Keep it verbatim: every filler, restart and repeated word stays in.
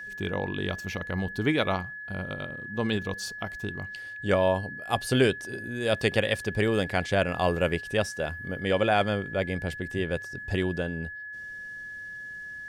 viktig roll i att försöka motivera eh, de idrottsaktiva. Ja, absolut. Jag tycker att efterperioden kanske är den allra viktigaste. Men jag vill även väga in perspektivet perioden